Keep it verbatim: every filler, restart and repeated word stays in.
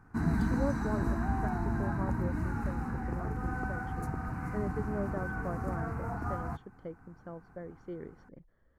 She was one of the practical, hard-working saints of the nineteenth century, and it is no doubt quite right that the saints should take themselves very seriously.